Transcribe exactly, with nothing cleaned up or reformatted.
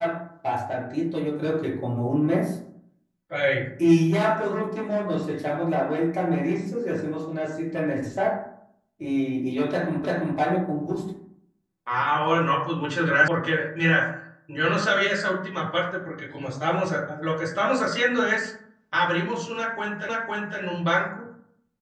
bastantito, yo creo que como un mes. Ay. Y ya por último nos echamos la vuelta, me dices, y hacemos una cita en el S A T y, y yo te, te acompaño con gusto. Ah, bueno, no, pues muchas gracias, porque mira, yo no sabía esa última parte, porque como estamos, lo que estamos haciendo es, abrimos una cuenta, una cuenta en un banco,